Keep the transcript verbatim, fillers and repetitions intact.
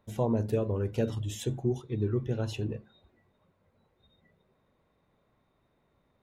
Formateur dans le cadre du secours et de l'opérationnel.